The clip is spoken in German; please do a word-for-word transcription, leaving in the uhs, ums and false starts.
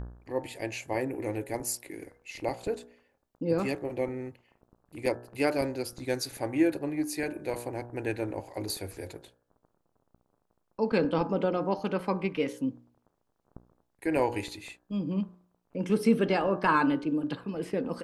glaube ich, ein Schwein oder eine Gans geschlachtet. Und die Ja. hat man dann, die, gab- die hat dann das, die ganze Familie dran gezehrt und davon hat man ja dann auch alles verwertet. Okay, und da hat man dann eine Woche davon gegessen. Genau richtig. Mhm. Inklusive der Organe, die man damals ja noch